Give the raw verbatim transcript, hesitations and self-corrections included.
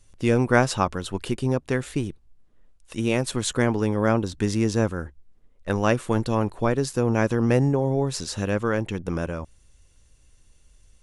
The young grasshoppers were kicking up their feet. The ants were scrambling around as busy as ever, and life went on quite as though neither men nor horses had ever entered the meadow.